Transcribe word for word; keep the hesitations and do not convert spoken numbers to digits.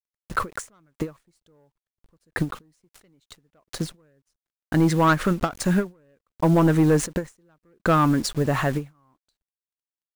The quick slam of the office door put a conclusive finish to the doctor's words, and his wife went back to her work on one of Elizabeth's elaborate garments with a heavy heart.